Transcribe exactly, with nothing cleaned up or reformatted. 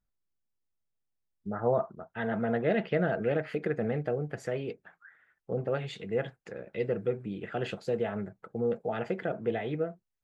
ما هو انا ما انا جايلك هنا، جايلك فكره ان انت وانت سيء وانت وحش قدرت قدر بيب يخلي الشخصيه دي عندك. وم- وعلى فكره بلعيبه